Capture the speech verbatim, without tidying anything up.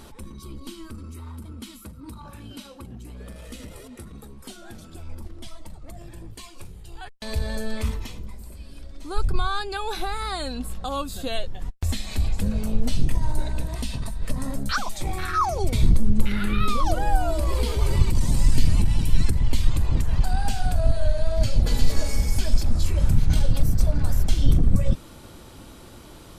Picture you driving just like Mario and Drake. Look, Ma, no hands! Oh shit. Ow! Ow!